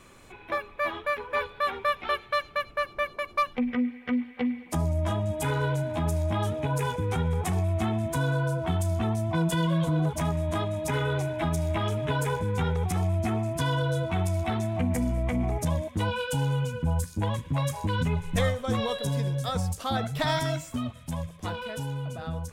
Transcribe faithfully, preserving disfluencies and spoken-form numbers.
Podcast, a podcast about